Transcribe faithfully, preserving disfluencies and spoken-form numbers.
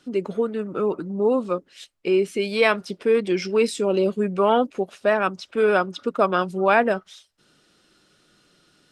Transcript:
des gros nœuds mau mauves et essayer un petit peu de jouer sur les rubans pour faire un petit peu un petit peu comme un voile.